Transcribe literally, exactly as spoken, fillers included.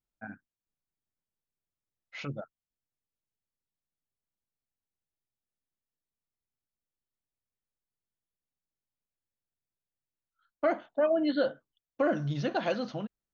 嗯，是的，不是，但是问题是，不是你这个还是从